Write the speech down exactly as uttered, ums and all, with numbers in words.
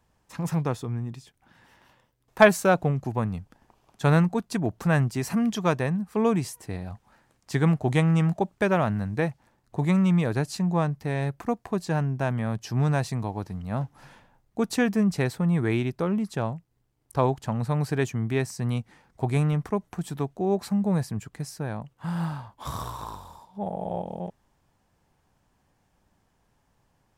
상상도 할 수 없는 일이죠. 팔사공구 번님, 저는 꽃집 오픈한 지 삼 주가 된 플로리스트예요. 지금 고객님 꽃 배달 왔는데 고객님이 여자친구한테 프로포즈 한다며 주문하신 거거든요. 꽃을 든 제 손이 왜 이리 떨리죠? 더욱 정성스레 준비했으니 고객님 프로포즈도 꼭 성공했으면 좋겠어요. 어...